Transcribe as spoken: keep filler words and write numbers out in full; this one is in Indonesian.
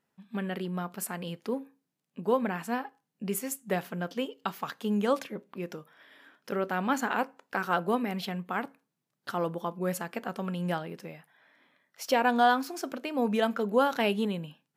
menerima pesan itu, gue merasa this is definitely a fucking guilt trip gitu. Terutama saat kakak gue mention part kalau bokap gue sakit atau meninggal gitu ya. Secara gak langsung seperti mau bilang ke gue kayak gini nih,